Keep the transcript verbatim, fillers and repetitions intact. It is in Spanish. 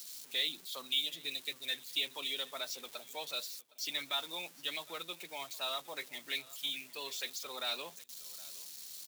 Okay, son niños y tienen que tener tiempo libre para hacer otras cosas. Sin embargo, yo me acuerdo que cuando estaba, por ejemplo, en quinto o sexto grado,